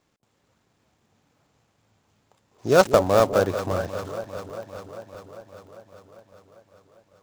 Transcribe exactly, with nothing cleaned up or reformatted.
Я сама парикмахер.